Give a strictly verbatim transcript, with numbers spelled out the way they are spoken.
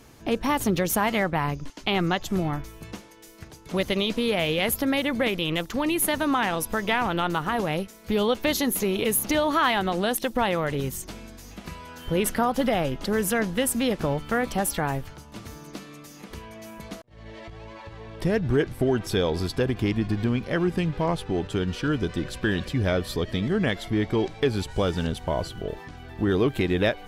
a passenger side airbag, and much more. With an E P A estimated rating of twenty-seven miles per gallon on the highway, fuel efficiency is still high on the list of priorities. Please call today to reserve this vehicle for a test drive. Ted Britt Ford Sales is dedicated to doing everything possible to ensure that the experience you have selecting your next vehicle is as pleasant as possible. We are located at